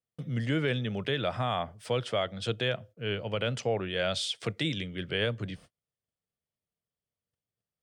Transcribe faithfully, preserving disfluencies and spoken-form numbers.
miljøvenlige modeller har Volkswagen så der, og hvordan tror du, jeres fordeling vil være på de